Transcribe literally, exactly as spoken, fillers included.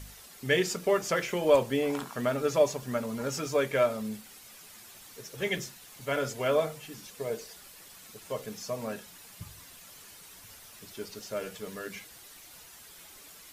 may support sexual well-being for men. This is also for men and women. This is like, um, it's, I think it's Venezuela. Jesus Christ. The fucking sunlight has just decided to emerge.